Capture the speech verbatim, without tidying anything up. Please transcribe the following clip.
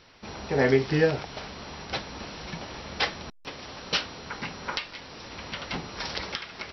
Cái này bên kia.